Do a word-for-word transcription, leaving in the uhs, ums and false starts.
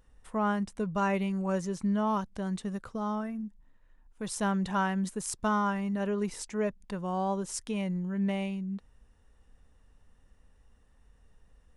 Front the biting was as naught unto the clawing, for sometimes the spine, utterly stripped of all the skin, remained.